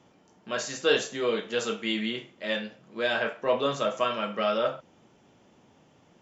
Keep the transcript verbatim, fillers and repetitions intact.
my sister is still just a baby and when I have problems I find my brother